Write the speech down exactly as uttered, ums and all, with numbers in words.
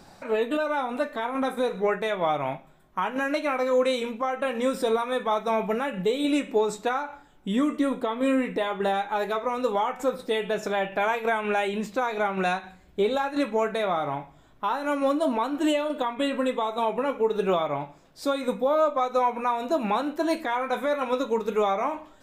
ரெகுலராக வந்து current affair போட்டே வரோம். அன்னன்னைக்கு நடக்கக்கூடிய இம்பார்ட்டன்ட் நியூஸ் எல்லாமே பார்த்தோம் அப்படின்னா டெய்லி போஸ்ட்டாக யூடியூப் கம்யூனிட்டி டேப்பில், அதுக்கப்புறம் வந்து வாட்ஸ்அப் ஸ்டேட்டஸில், டெலகிராமில், இன்ஸ்டாகிராமில் எல்லாத்துலேயும் போட்டே வரோம். அதை நம்ம வந்து மந்த்லியாகவும் கம்ப்ளீட் பண்ணி பார்த்தோம் அப்படின்னா கொடுத்துட்டு வரோம். ஸோ இது போக பார்த்தோம் அப்படின்னா வந்து மந்த்லி கரண்ட் அஃபேர் நம்ம வந்து கொடுத்துட்டு வரோம்.